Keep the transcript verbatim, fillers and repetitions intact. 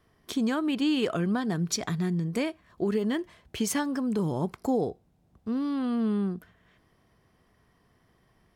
기념일이 얼마 남지 않았는데 올해는 비상금도 없고 음